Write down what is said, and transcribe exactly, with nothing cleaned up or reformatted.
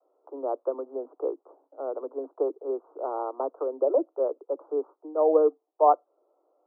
looking at the Meridian State. Uh, the Meridian State is a microendemic that exists nowhere but